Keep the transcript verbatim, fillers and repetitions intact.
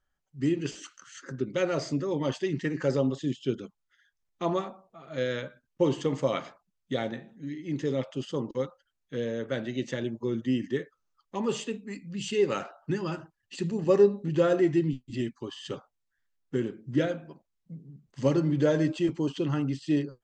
Benim de sık sıkıldım. Ben aslında o maçta Inter'in kazanmasını istiyordum. Ama e, pozisyon faul. Yani e, Inter'in attığı son gol e, bence geçerli bir gol değildi. Ama işte bir, bir şey var. Ne var? İşte bu VAR'ın müdahale edemeyeceği pozisyon. Böyle yani VAR'ın müdahale edeceği pozisyon hangisi?